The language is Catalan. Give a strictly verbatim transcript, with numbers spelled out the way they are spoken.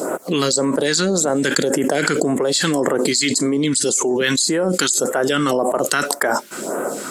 Les empreses han d'acreditar que compleixen els requisits mínims de solvència que es detallen a l'apartat K.